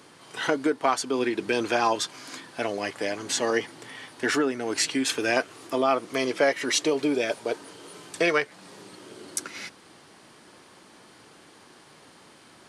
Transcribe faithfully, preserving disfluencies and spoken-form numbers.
a good possibility to bend valves. I don't like that. I'm sorry. There's really no excuse for that. A lot of manufacturers still do that, but anyway.